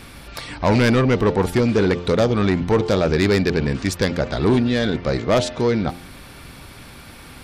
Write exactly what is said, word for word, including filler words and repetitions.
A una enorme proporción del electorado no le importa la deriva independentista en Cataluña, en el País Vasco, en